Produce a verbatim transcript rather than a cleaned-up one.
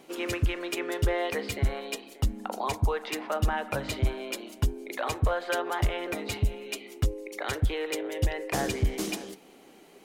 Gimme, gimme, gimme medicine. I won't put you for my cushion. You don't bust up my energy. You don't kill me mentally.